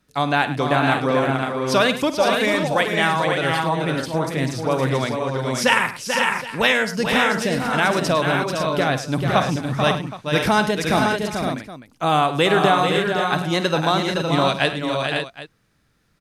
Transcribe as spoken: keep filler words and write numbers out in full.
on that and go down that road. that road. So I think football so fans football right fans now right that are strong opinion sports fans as well are going, Zach, Zach, where's the where's content? The and I would tell them, tell guys, no guys, problem. No problem. Like, like, the content's the coming. Content's coming. Uh, later uh, down, later down, at the end of the month, you know, at, you know, at, at,